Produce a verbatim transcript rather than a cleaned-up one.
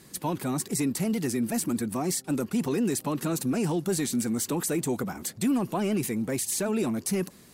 This podcast is intended as investment advice, and the people in this podcast may hold positions in the stocks they talk about. Do not buy anything based solely on a tip